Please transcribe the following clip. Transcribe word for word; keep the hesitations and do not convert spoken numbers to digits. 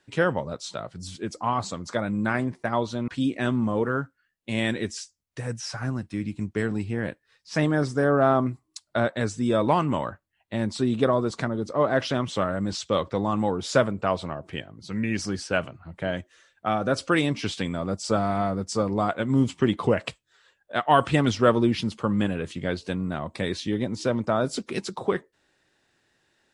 care of all that stuff. It's it's awesome. It's got a nine thousand P M motor, and it's dead silent, dude. You can barely hear it. Same as their um uh, as the uh, lawnmower. And so you get all this kind of goods. Oh, actually, I'm sorry, I misspoke. The lawnmower is seven thousand R P M. It's a measly seven. Okay, uh, that's pretty interesting though. That's uh that's a lot. It moves pretty quick. R P M is revolutions per minute. If you guys didn't know. Okay, so you're getting seven thousand. It's a it's a quick.